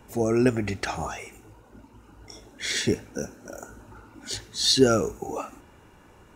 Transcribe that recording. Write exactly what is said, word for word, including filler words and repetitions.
for a limited time. So...